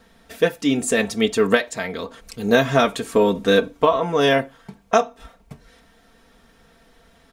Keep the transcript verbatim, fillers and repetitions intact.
fifteen centimeter rectangle. I now have to fold the bottom layer up